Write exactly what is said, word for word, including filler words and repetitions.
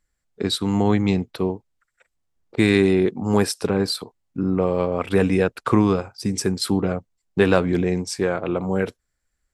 Es un movimiento que muestra eso, la realidad cruda, sin censura, de la violencia, la muerte